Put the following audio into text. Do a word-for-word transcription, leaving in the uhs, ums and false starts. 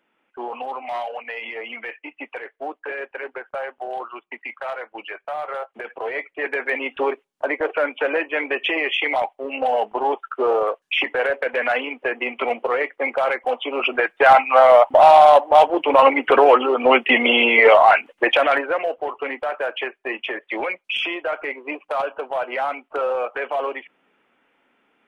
în urma unei investiții trecute trebuie să aibă o justificare bugetară, de proiecție de venituri, adică să înțelegem de ce ieșim acum brusc și pe repede înainte dintr-un proiect în care Consiliul Județean a avut un anumit rol în ultimii ani. Deci analizăm oportunitatea acestei cesiuni și dacă există altă variantă de valorificare